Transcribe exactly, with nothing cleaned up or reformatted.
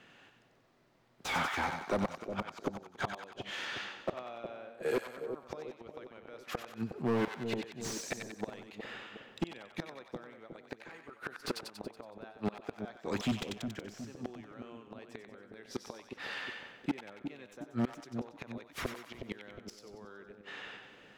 Oh, God, that must have been school in college. Uh, I remember playing with like my best friend when we were kids, and like, you know, kind of like learning about like the Kyber crystal and like all that, and like the fact that like you have to assemble your own lightsaber. And there's just like, you know, again, it's that mystical kind of like forging your own sword.